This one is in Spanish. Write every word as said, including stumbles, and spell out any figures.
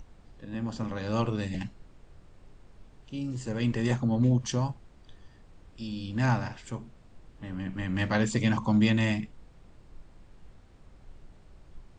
Tenemos alrededor de quince, veinte días como mucho. Y nada, yo me, me- me- me parece que nos conviene